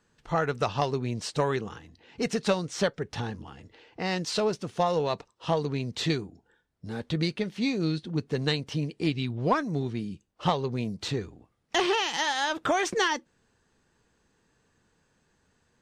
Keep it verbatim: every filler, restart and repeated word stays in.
part of the Halloween storyline. It's its own separate timeline, and so is the follow-up Halloween two, not to be confused with the nineteen eighty-one movie Halloween two. Uh, of course not.